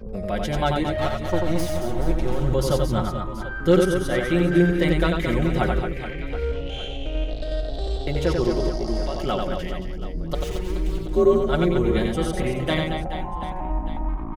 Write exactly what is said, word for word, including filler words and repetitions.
म्हणपाचें मागीर आख्खो दीस फोनूय घेवन बसप ना, तर सोसायटीन बीन तेंकां खेळूंक धाडप, तेंच्या बरोबर उलोवपाक लावपाचें. तशें करून आमी भुरग्यांचो स्क्रीन टायम